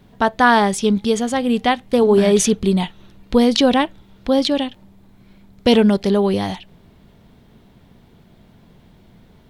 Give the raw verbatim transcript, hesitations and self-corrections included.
patadas y empiezas a gritar, te voy a disciplinar. ¿Puedes llorar? Puedes llorar, pero no te lo voy a dar.